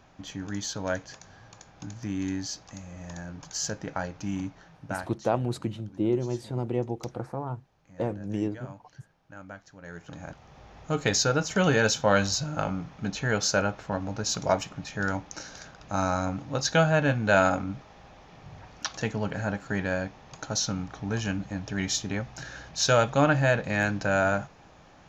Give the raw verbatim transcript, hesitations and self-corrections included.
to reselect these and set the I D back. Escutar a música o dia inteiro, mas se eu não abrir a boca para falar. É mesmo. Now back to what I originally had. Okay, so that's really it as far as um, material setup for multi-sub-object material. Um, let's go ahead and um, take a look at how to create a custom collision in three D Studio. So I've gone ahead and uh,